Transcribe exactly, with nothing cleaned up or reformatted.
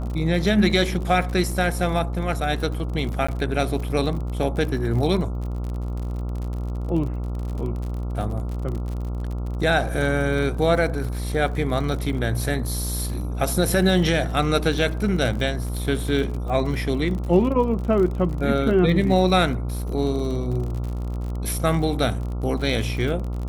İneceğim de gel şu parkta istersen, vaktin varsa, ayakta tutmayayım. Parkta biraz oturalım, sohbet edelim, olur mu? Olur. Olur. Tamam. Tabii. Ya e, bu arada şey yapayım, anlatayım ben. Sen aslında sen önce anlatacaktın da ben sözü almış olayım. Olur olur tabii tabii. Ee, benim oğlan o, İstanbul'da, orada yaşıyor.